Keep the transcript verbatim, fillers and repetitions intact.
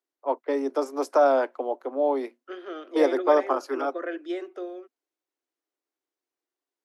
Okey, entonces no está como que muy Ujú, y muy hay adecuado lugares en para la los que no ciudad. corre el viento.